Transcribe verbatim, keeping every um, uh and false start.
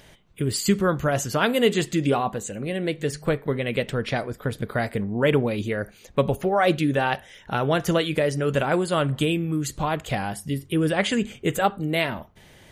It was super impressive. So I'm going to just do the opposite. I'm going to make this quick. We're going to get to our chat with Chris McCracken right away here. But before I do that, I want to let you guys know that I was on Game Moose podcast. It was actually, it's up now.